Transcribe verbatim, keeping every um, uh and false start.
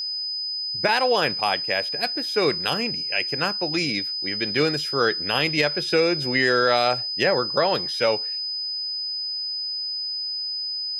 Battle Line Podcast, episode ninety. I cannot believe we've been doing this for ninety episodes. We're, uh, yeah, we're growing. So